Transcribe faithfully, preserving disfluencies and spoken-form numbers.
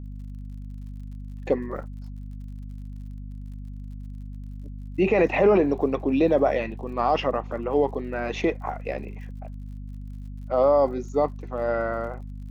كم دي كانت حلوة لأن كنا كلنا بقى، يعني كنا عشرة، فاللي هو كنا شيء يعني. اه بالظبط. ف